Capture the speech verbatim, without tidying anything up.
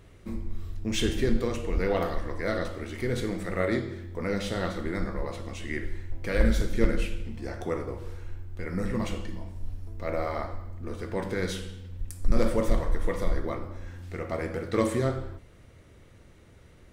Un seiscientos, pues da igual hagas lo que hagas, pero si quieres ser un Ferrari, con esa gasolina no lo vas a conseguir. Que hayan excepciones, de acuerdo, pero no es lo más óptimo. Para los deportes, no de fuerza, porque fuerza da igual, pero para hipertrofia,